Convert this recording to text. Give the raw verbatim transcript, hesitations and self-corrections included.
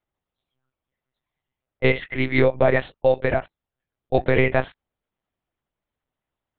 Escribió varias óperas, operetas,